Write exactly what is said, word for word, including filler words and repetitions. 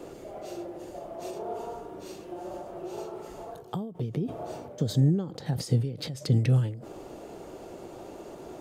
Our baby does not have severe chest indrawing.